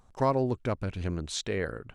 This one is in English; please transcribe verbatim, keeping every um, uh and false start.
Cradle looked up at him and stared.